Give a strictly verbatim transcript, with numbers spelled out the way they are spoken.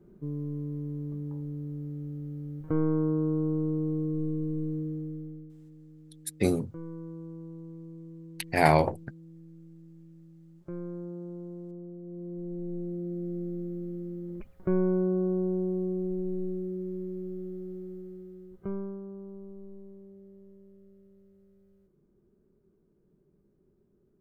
Sim, real.